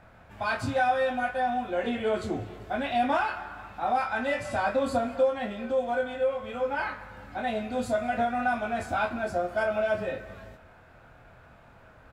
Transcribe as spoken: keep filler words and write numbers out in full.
પાછી આવે એ માટે હું લડી રહ્યો છું અને એમાં આવા અનેક સાધુ સંતો અને હિન્દુ વરવીરો વીરોના અને હિન્દુ સંગઠનોના મને સાથ અને સહકાર મળ્યા છે।